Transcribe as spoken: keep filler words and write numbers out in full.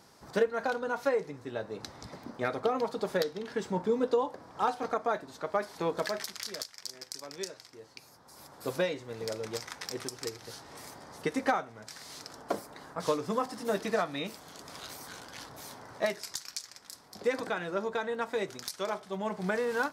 Πρέπει να κάνουμε ένα fading δηλαδή. Για να το κάνουμε αυτό το fading χρησιμοποιούμε το άσπρο καπάκι, το καπάκι, το καπάκι της σκίας, τη βαλβίδα της σκίας. Το base με λίγα λόγια, έτσι όπως λέγεται. Και τι κάνουμε? Ακολουθούμε αυτή την νοητή γραμμή. Έτσι. Τι έχω κάνει εδώ? Έχω κάνει ένα fading. Τώρα αυτό το μόνο που μένει είναι να